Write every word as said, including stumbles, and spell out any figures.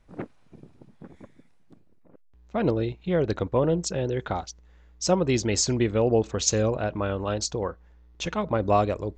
Finally, here are the components and their cost. Some of these may soon be available for sale at my online store. Check out my blog at low